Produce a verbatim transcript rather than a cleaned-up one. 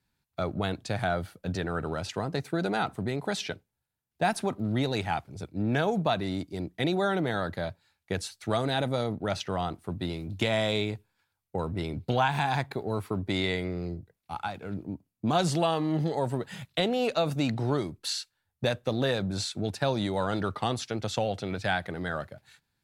uh, went to have a dinner at a restaurant. They threw them out for being Christian. That's what really happens. Nobody in anywhere in America gets thrown out of a restaurant for being gay or being black or for being I don't, Muslim or for any of the groups that the libs will tell you are under constant assault and attack in America.